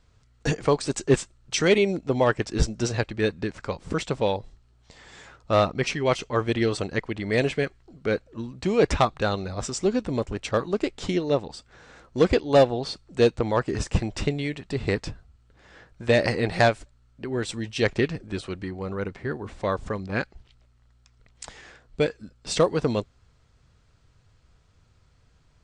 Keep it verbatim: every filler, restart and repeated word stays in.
folks, it's it's trading the markets isn't doesn't have to be that difficult. First of all, uh, make sure you watch our videos on equity management, but do a top-down analysis. Look at the monthly chart. Look at key levels. Look at levels that the market has continued to hit that and have where it's rejected. This would be one right up here. We're far from that. But start with a month.